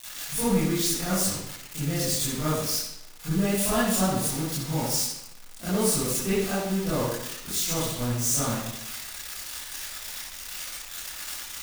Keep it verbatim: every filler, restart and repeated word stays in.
Before he reached the castle, he met his two brothers, who made fine fun of the wooden horse, and also of the big ugly dog which trotted by his side.